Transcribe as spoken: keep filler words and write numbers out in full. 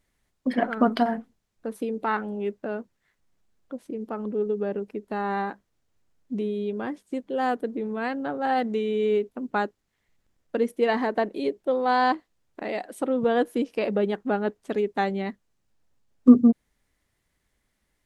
Pusat Heeh, kota. ke Simpang gitu. Ke Simpang dulu baru kita di masjid lah atau di mana lah di tempat peristirahatan itulah. Kayak seru banget sih, kayak banyak banget ceritanya. Mm-mm.